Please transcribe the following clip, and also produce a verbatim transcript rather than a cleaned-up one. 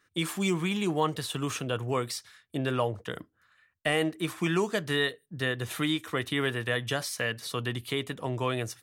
if we really want a solution that works in the long term. And if we look at the, the, the three criteria that I just said, so dedicated, ongoing, and